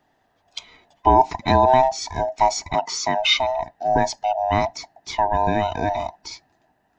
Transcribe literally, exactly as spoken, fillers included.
Both elements of this exception must be met to rely on it.